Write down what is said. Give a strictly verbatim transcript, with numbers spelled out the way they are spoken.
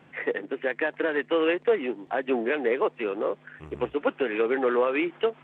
Entonces acá atrás de todo esto hay un, hay un gran negocio, ¿no? Uh-huh. Y por supuesto el gobierno lo ha visto